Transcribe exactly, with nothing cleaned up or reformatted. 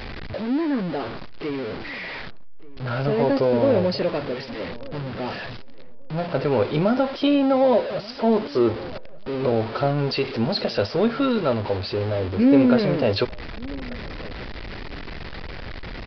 こんななんだっていう。なるほど。それがすごい面白かったですね。なんかなんかでも今時のスポーツの感じってもしかしたらそういう風なのかもしれないですね。昔みたいにちょっと